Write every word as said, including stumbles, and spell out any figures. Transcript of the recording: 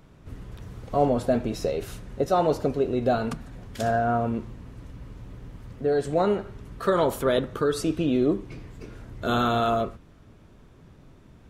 almost M P safe. It's almost completely done. Um, there is one kernel thread per C P U. Uh,